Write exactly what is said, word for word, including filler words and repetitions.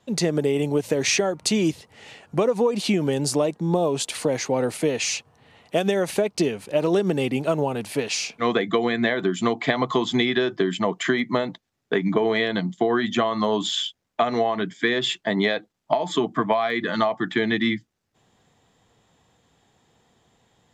intimidating with their sharp teeth, but avoid humans like most freshwater fish. And they're effective at eliminating unwanted fish. You know, they go in there, there's no chemicals needed, there's no treatment. They can go in and forage on those unwanted fish and yet also provide an opportunity